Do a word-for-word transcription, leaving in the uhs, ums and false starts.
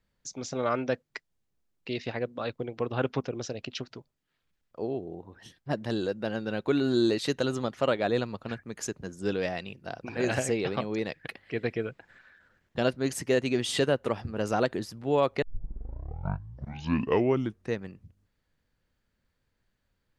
بس مثلا عندك كيف في حاجات بقى ايكونيك برضه، هاري بوتر مثلا اكيد شفته. اوه لا، ده ال- ده انا ده انا كل شتاء لازم اتفرج عليه لما قناة ميكس تنزله، يعني ده ده حاجة أساسية بيني وبينك. كده كده. قناة ميكس كده تيجي في الشتاء تروح مرزعلك اسبوع كده، الجزء الاول للثامن.